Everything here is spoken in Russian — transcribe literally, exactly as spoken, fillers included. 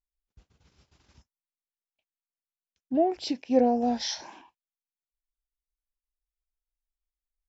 мультик ералаш